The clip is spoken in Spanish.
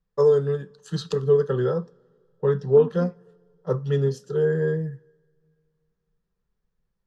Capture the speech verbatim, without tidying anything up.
En un, fui supervisor de calidad, Quality Volca, administré